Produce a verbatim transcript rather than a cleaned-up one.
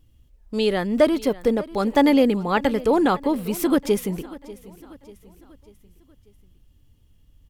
మీరందరూ చెప్తున్న పొంతనలేని మాటలతో నాకు విసుగొచ్చేసింది.